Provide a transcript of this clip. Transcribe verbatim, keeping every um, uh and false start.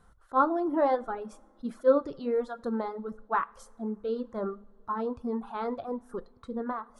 Following her advice, he filled the ears of the men with wax and bade them bind him hand and foot to the mast.